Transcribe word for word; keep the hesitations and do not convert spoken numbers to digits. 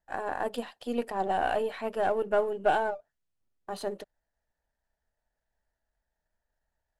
اجي احكي لك على اي حاجة اول باول بقى عشان